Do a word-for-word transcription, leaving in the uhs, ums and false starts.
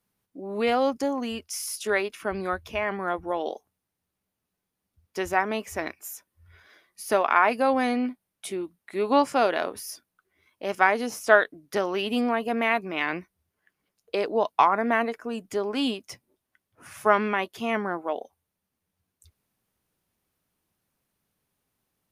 will delete straight from your camera roll. Does that make sense? So I go in to Google Photos. If I just start deleting like a madman, it will automatically delete from my camera roll.